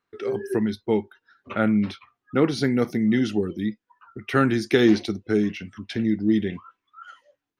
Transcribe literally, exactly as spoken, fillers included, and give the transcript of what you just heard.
up from his book, and, noticing nothing newsworthy, returned his gaze to the page and continued reading.